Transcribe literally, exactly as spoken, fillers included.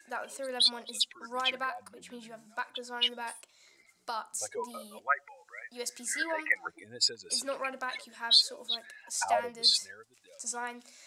that the three eleven one is rider back, which means you have a back design in the back, but like a, the a light bulb, right? U S P C one is not rider back. You have sort of like a standard design.